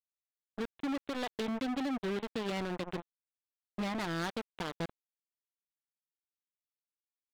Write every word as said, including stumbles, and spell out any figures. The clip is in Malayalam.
ബുദ്ധിമുട്ടുള്ള എന്തെങ്കിലും ജോലി ചെയ്യാനുണ്ടെങ്കിൽ ഞാൻ ആകെ തകർന്നു.